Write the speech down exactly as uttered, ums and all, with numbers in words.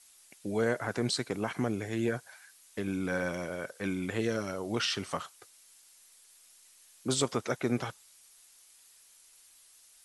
وهتمسك اللحمة اللي هي ال- اللي هي وش الفخذ. بالظبط، تتأكد انت